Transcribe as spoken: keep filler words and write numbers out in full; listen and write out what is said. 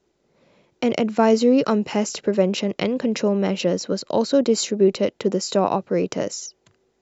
an advisory on pest prevention and control measures was also distributed to the store operators